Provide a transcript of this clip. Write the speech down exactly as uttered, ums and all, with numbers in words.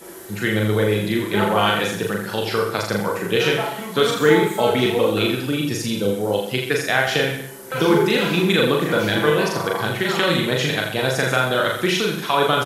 and treating them the way they do in Iran as a different culture, custom, or tradition. So it's great, albeit belatedly, to see the world take this action. Though it did lead me to look at the member list of the countries, Joe. You mentioned Afghanistan's on there. Officially, the Taliban's